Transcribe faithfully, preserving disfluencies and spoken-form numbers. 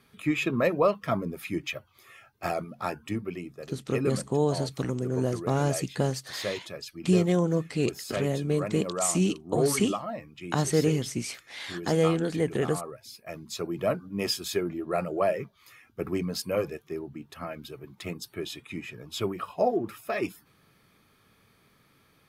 Execution may well come in the future. Um, I do believe that tus propias cosas, por lo menos las básicas, tiene uno que realmente sí o sí hacer ejercicio. Allá hay unos letreros. And so we don't necessarily run away, but we must know that there will be times of intense persecution. And so we hold faith